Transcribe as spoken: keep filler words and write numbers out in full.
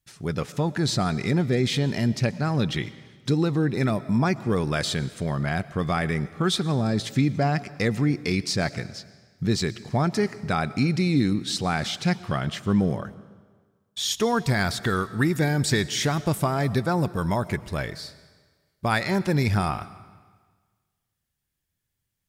with a focus on innovation and technology, delivered in a micro-lesson format providing personalized feedback every eight seconds. Visit quantic.edu slash TechCrunch for more. StoreTasker revamps its Shopify developer marketplace. By Anthony Ha.